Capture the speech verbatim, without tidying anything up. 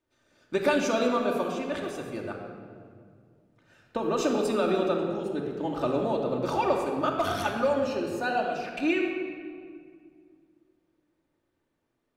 וכאן שואלים המפרשים, איך יוסף ידע? טוב, לא שהם רוצים להביא אותנו קורס בפתרון חלומות, אבל בכל אופן, מה בחלום של שרה משקים